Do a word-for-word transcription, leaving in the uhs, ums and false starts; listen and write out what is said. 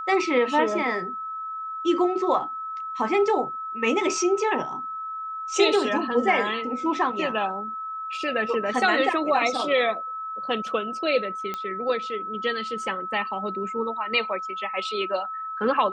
但是发现一工作好像就没那个心劲儿了，心就已经不在读书上面了。是的，是的，是的，校园生活还是很纯粹的。其实，如果是你真的是想再好好读书的话，那会儿其实还是一个很好的。